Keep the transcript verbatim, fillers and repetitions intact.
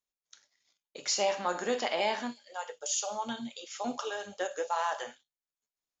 Ik seach mei grutte eagen nei de persoanen yn fonkelende gewaden.